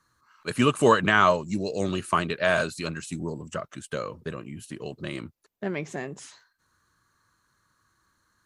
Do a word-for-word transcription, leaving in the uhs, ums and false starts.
If you look for it now, you will only find it as the Undersea World of Jacques Cousteau. They don't use the old name. That makes sense.